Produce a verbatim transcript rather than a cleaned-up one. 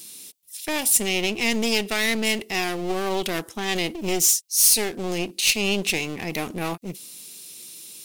Fascinating. And the environment, our world, our planet is certainly changing. I don't know if